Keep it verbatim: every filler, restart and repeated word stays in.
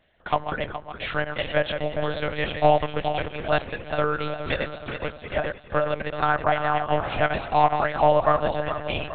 Come on in, come on in, shrimp, vegetables, all the way less than thirty minutes to put together for a limited time right now. Chef is offering all of our listeners